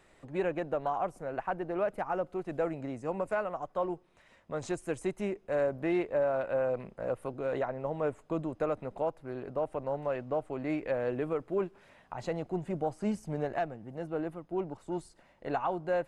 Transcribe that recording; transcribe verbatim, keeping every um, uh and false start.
كبيره جدا مع ارسنال لحد دلوقتي على بطوله الدوري الانجليزي. هم فعلا عطلوا مانشستر سيتي ب يعني ان هم يفقدوا ثلاث نقاط، بالاضافه ان هم يضافوا لليفربول عشان يكون في بصيص من الامل بالنسبه لليفربول بخصوص العوده